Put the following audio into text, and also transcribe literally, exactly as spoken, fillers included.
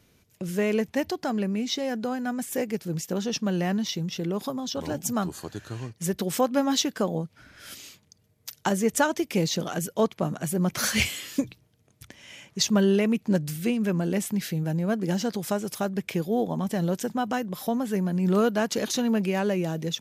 ולתת אותם למי שידו אינה משגת, ומסתבר שיש מלא אנשים שלא יכולים להרשות לעצמם. תרופות יקרות. זה תרופות ממש יקרות. אז יצרתי קשר, אז עוד פעם, אז זה מתחיל... יש מלא מתנדבים ומלא סניפים, ואני אומרת, בגלל שהתרופה הזאת צריכה להיות בקירור, אמרתי, אני לא יוצאת מהבית בחום הזה, אם אני לא יודעת שאיך שאני מגיעה ליד, יש